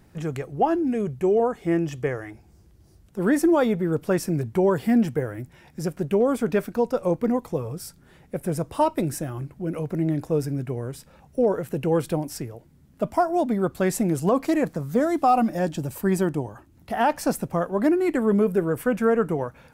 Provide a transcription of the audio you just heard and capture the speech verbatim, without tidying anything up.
you'll get one new door hinge bearing. The reason why you'd be replacing the door hinge bearing is if the doors are difficult to open or close, if there's a popping sound when opening and closing the doors, or if the doors don't seal. The part we'll be replacing is located at the very bottom edge of the freezer door. To access the part, we're going to need to remove the refrigerator door,